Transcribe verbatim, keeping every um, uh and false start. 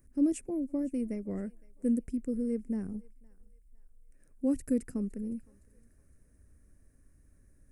how much more worthy they were than the people who live now. What good company.